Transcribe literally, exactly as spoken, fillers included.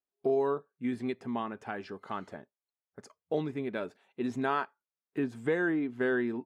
or using it to monetize your content. That's the only thing it does. It is not, it is very, very